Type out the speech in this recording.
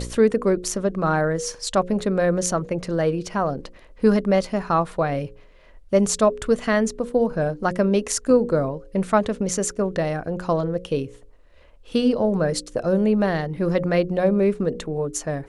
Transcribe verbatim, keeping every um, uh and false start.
walked through the groups of admirers, stopping to murmur something to Lady Talent, who had met her halfway, then stopped with hands before her like a meek schoolgirl in front of Missus Gildea and Colin McKeith. He almost the only man who had made no movement towards her.